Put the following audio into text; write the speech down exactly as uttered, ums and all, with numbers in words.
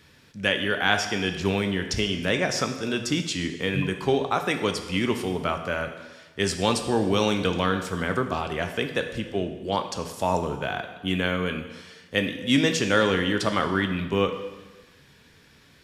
that you're asking to join your team. They got something to teach you. And the cool, I think what's beautiful about that is once we're willing to learn from everybody, I think that people want to follow that, you know, and, and you mentioned earlier, you were talking about reading the book.